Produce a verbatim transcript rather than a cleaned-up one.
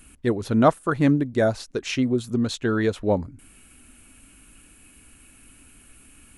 It was enough for him to guess that she was the mysterious woman.